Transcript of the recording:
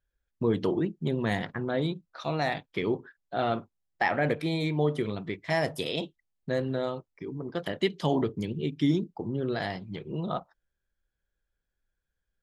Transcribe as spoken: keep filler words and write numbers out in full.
mười tuổi nhưng mà anh ấy khó là kiểu ờ, tạo ra được cái môi trường làm việc khá là trẻ, nên ờ, kiểu mình có thể tiếp thu được những ý kiến cũng như là những ờ,